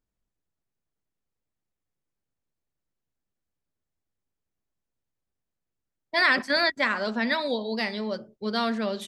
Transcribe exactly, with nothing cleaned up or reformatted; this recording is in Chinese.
天呐，真的假的？反正我我感觉我我到时候去